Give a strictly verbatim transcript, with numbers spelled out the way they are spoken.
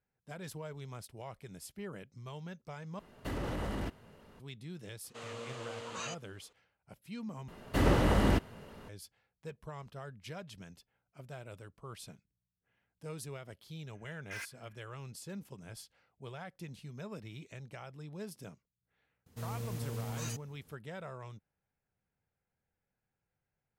That is why we must walk in the Spirit moment by moment. As we do this and interact with others, a few moments that prompt our judgment of that other person. Those who have a keen awareness of their own sinfulness will act in humility and godly wisdom. Problems arise when we forget our own